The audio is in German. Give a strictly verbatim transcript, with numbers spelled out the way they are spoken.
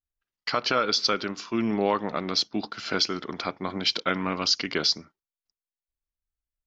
Katja ist seit dem frühen Morgen an das Buch gefesselt und hat noch nicht einmal was gegessen.